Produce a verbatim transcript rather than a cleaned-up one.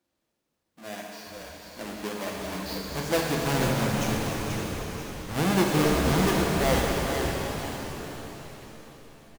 Max,